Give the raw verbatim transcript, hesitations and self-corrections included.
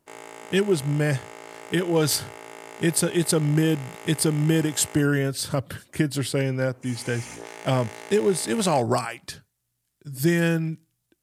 It was meh. It was, it's a, it's a mid, it's a mid experience. Kids are saying that these days. Um, it was, it was all right. Then